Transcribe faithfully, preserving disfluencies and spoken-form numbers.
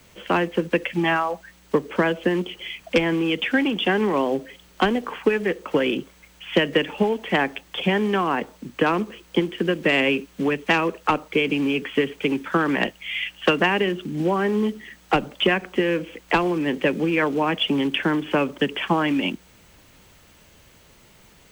sides of the canal were present, and the Attorney General unequivocally said that Holtec cannot dump into the bay without updating the existing permit. So that is one objective element that we are watching in terms of the timing.